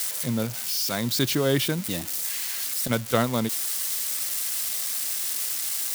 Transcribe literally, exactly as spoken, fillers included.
in the same situation. Yeah. And I don't let it